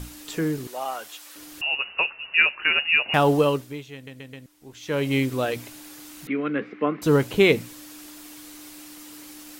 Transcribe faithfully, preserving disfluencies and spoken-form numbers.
too large. Our World Vision will show you, like, do you want to sponsor a kid?